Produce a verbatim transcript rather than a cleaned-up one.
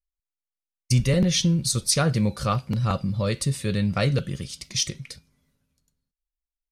Die dänischen Sozialdemokraten haben heute für den Weiler-Bericht gestimmt.